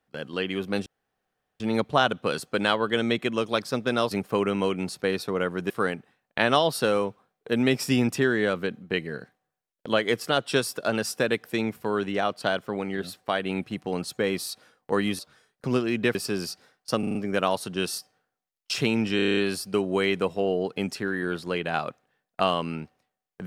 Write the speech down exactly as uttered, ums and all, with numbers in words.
that lady was mentioning a platypus, but now we're going to make it look like something else in photo mode in space or whatever different. And also, it makes the interior of it bigger. Like, it's not just an aesthetic thing for the outside for when you're yeah. fighting people in space or use completely different. This is something that also just changes the way the whole interior is laid out. Um,